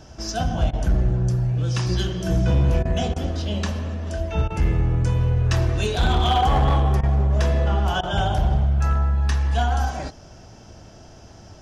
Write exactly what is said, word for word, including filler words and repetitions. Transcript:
Somewhere was soon to make a change. We are all